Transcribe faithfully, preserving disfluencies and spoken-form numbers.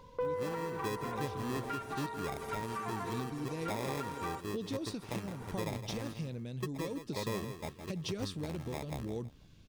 Well, Joseph Hamm, pardon, Jeff Hanneman, who wrote the song, had just read a book on Ward